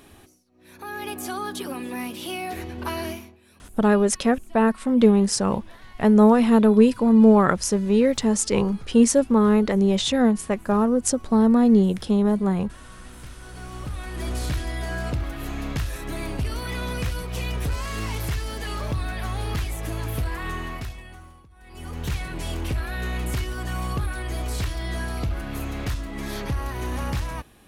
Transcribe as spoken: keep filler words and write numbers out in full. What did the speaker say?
But I was kept back from doing so, and though I had a week or more of severe testing, peace of mind and the assurance that God would supply my need came at length.